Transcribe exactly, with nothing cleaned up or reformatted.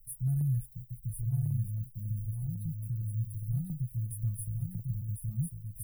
Нарешті оштрафували на два кілометри через витік даних і через стався декілька років тому.